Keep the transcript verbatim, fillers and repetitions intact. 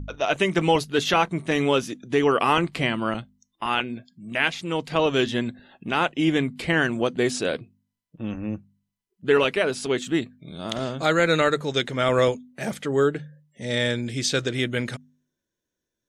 I think the most the shocking thing was they were on camera on national television, not even caring what they said. Mm-hmm. They're like, yeah, this is the way it should be. Uh, I read an article that Kamau wrote afterward, and he said that he had been